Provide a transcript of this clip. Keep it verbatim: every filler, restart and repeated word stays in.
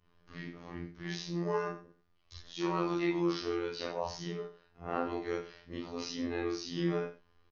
plus, plus, plus, moins. Sur le côté gauche, le tiroir sim, hein, donc euh, micro sim, nano sim.